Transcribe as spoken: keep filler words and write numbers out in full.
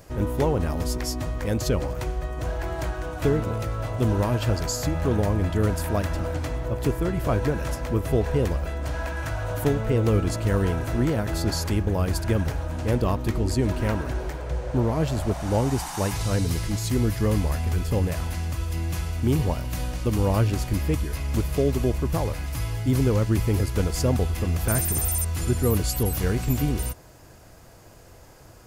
and flow analysis, and so on. Thirdly, the Mirage has a super long endurance flight time, up to thirty-five minutes with full payload. Full payload is carrying three axis stabilized gimbal and optical zoom camera. Mirage is with longest flight time in the consumer drone market until now. Meanwhile, the Mirage is configured with foldable propeller. Even though everything has been assembled from the factory, the drone is still very convenient.